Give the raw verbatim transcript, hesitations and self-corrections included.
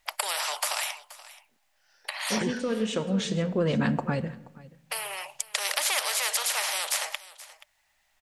过得好快。其实做这手工时间过得也蛮快的。